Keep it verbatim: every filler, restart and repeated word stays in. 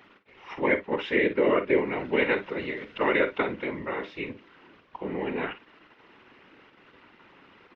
Fue poseedor de una buena trayectoria tanto en Brasil como en Argentina.